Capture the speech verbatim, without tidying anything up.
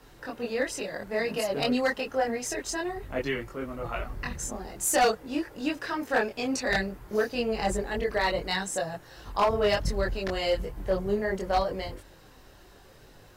Couple years here. Very good. And you work at Glenn Research Center? I do, in Cleveland, Ohio. Excellent. So you, you've come from intern, working as an undergrad at NASA, all the way up to working with the Lunar Development.